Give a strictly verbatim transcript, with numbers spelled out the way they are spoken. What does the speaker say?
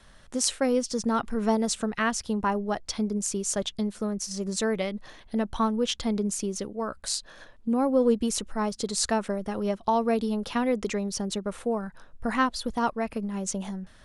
This phrase does not prevent us from asking by what tendencies such influence is exerted and upon which tendencies it works, nor will we be surprised to discover that we have already encountered the dream censor before, perhaps without recognizing him.